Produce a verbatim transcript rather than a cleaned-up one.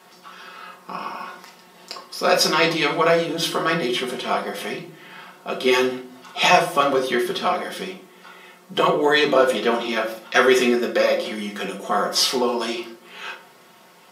Uh, so that's an idea of what I use for my nature photography. Again, have fun with your photography. Don't worry about if you don't have everything in the bag here. You can acquire it slowly.